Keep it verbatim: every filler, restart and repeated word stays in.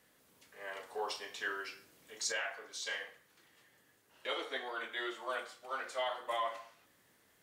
And of course the interior is exactly the same. The other thing we're going to do is we're going to, we're going to talk about